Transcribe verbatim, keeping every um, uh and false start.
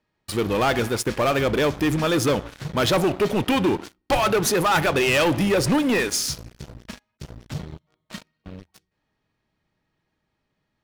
Os verdolagas dessa temporada, Gabriel teve uma lesão, mas já voltou com tudo. Pode observar Gabriel Dias Nunes.